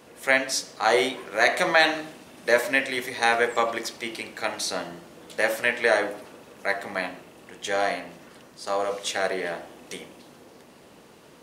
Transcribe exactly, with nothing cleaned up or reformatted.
Friends, I recommend, definitely if you have a public speaking concern, definitely I recommend to join Saurabh Charya team.